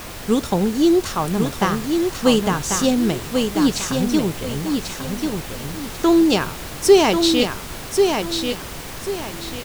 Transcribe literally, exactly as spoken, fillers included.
如同樱桃那么大，味道鲜美，异常诱人，异常诱人。冬鸟最爱吃，最爱吃，最爱吃。